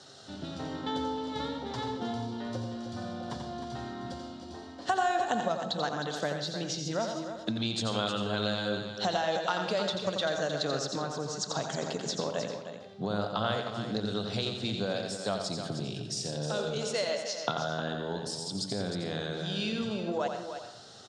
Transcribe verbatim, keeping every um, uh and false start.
And welcome to Like-Minded Friends with me, Susie Ruffle. And me, Tom Allen. Hello. Hello. I'm going to apologise early doors. My voice is quite croaky this morning. Well, I think the little hay fever is starting for me, so... Oh, is it? I'm all systems go, yeah. You what?